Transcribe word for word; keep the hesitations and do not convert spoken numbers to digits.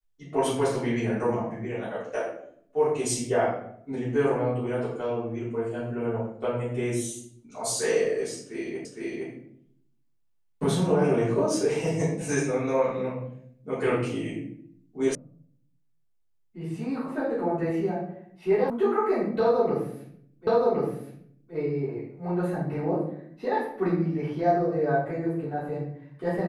Y por supuesto vivir en Roma, vivir en la capital, porque si ya en el Imperio Romano te hubiera tocado vivir, por ejemplo, en lo que actualmente es, no sé, este, este, pues un lugar lejos, entonces no, no, no, no creo que hubiera... Y sí, justamente como te decía, si eras, yo creo que en todos los, todos los eh, mundos antiguos, si eras privilegiado de aquellos que nacen, ya sea